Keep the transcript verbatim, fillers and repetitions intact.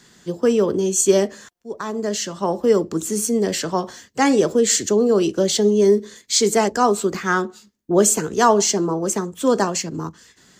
你会有那些不安的时候，会有不自信的时候，但也会始终有一个声音是在告诉他我想要什么，我想做到什么。